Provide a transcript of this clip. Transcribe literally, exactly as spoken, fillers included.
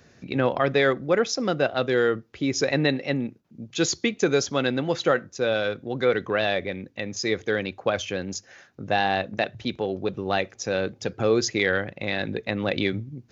You know, are there, what are some of the other pieces? And then, and just speak to this one, and then we'll start to, we'll go to Greg and, and see if there are any questions that, that people would like to, to pose here, and, and let you